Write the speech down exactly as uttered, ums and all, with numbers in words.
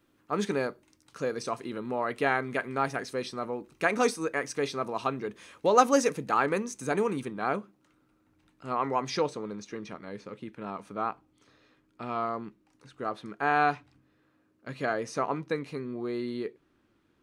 I'm just going to clear this off even more. Again, getting nice excavation level. Getting close to the excavation level one hundred. What level is it for diamonds? Does anyone even know? Uh, I'm, well, I'm sure someone in the stream chat knows, so I'll keep an eye out for that. Um, let's grab some air. Okay, so I'm thinking we